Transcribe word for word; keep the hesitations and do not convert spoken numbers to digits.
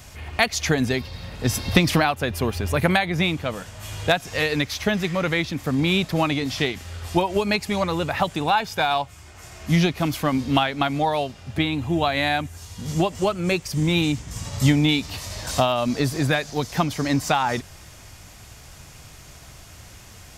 Extrinsic is things from outside sources, like a magazine cover. That's an extrinsic motivation for me to want to get in shape. What, what makes me want to live a healthy lifestyle usually comes from my, my moral being, who I am. What, what makes me unique um, is, is that what comes from inside.